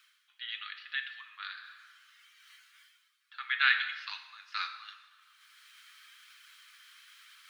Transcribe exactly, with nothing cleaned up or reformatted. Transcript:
ดีหน่อยที่ได้ทุนมาถ้าไม่ได้ก็อีกสองหมื่นสามหมื่น